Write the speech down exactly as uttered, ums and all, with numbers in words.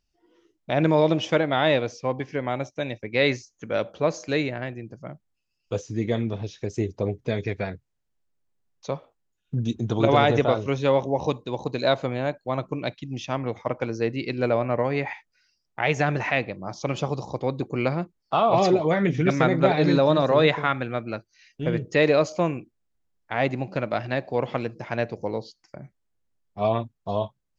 مع ان الموضوع ده مش فارق معايا، بس هو بيفرق مع ناس تانية، فجايز تبقى بلس ليا عادي، انت فاهم. بس دي جامده فشخ يا سيف، انت ممكن تعمل كده فعلا. صح. دي انت ممكن لو تعمل كده عادي ابقى في فعلا. روسيا واخ- واخد واخد الاعفاء من هناك، وانا اكون اكيد مش هعمل الحركه اللي زي دي الا لو انا رايح عايز اعمل حاجه، مع اصل انا مش هاخد الخطوات دي كلها اه اه، لا واصرف واعمل فلوس اجمع هناك بقى، المبلغ الا اعمل لو انا فلوس هناك. رايح اعمل مبلغ. امم. فبالتالي اصلا عادي ممكن ابقى هناك واروح على الامتحانات وخلاص، أنت فاهم. اه اه.